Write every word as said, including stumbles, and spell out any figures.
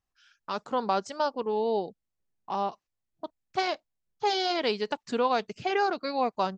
아, 그럼 마지막으로, 아, 호텔, 호텔에 이제 딱 들어갈 때 캐리어를 끌고 갈 거